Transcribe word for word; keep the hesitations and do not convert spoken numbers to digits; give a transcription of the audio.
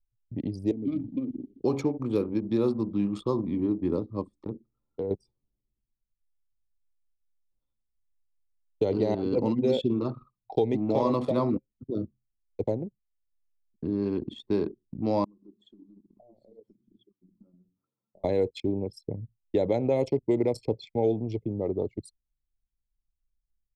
Bir izleyemedim. O çok güzel ve biraz da duygusal gibi biraz hafiften. Evet. Ya Ee, genelde Onun böyle dışında komik Moana falan karakterler. mı? Efendim? Ee, işte Moana Ay evet, çığlık. Ya ben daha çok böyle biraz çatışma olunca filmler daha çok seviyorum.